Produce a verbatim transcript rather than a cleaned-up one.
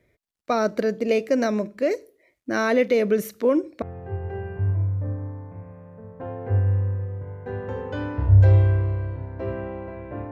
പാത്രത്തിലേക്ക് നമുക്ക് നാല് ടേബിൾ സ്പൂൺ